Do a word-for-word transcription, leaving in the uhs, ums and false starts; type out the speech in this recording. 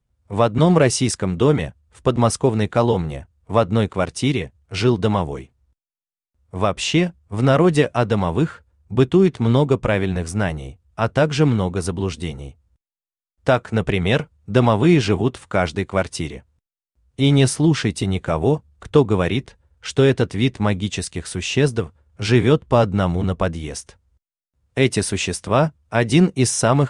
В одном российском доме в подмосковной Коломне в одной квартире жил домовой. Вообще, в народе о домовых бытует много правильных знаний, а также много заблуждений. Так, например, домовые живут в каждой квартире. И не слушайте никого, кто говорит, что этот вид магических существ живет по одному на подъезд. Эти существа – один из самых